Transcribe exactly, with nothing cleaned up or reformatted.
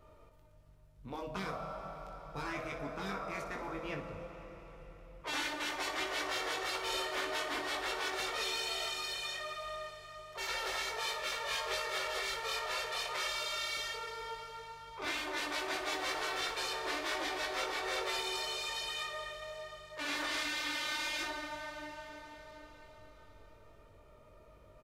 Montado para ejecutar este movimiento.